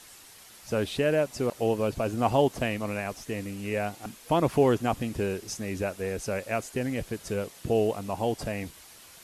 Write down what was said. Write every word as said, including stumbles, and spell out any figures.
So shout out to all of those players and the whole team on an outstanding year. Um, Final Four is nothing to sneeze at there. So outstanding effort to Paul and the whole team